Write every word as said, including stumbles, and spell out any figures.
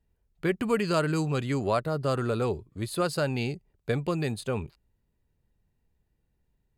పెట్టుబడిదారులు మరియు వాటాదారులలో విశ్వాసాన్ని పెంపొందించడం